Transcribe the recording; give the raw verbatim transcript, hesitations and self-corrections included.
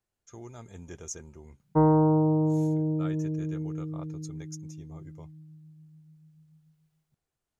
Schon am Ende der Sendung leitete der Moderator zum nächsten Thema über.